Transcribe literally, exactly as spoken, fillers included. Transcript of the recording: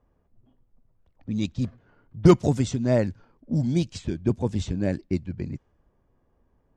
une équipe de professionnels ou mixte de professionnels et de bénévoles.